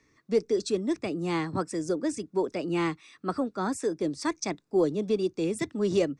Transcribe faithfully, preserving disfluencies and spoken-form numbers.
Việc tự truyền nước tại nhà hoặc sử dụng các dịch vụ tại nhà mà không có sự kiểm soát chặt của nhân viên y tế rất nguy hiểm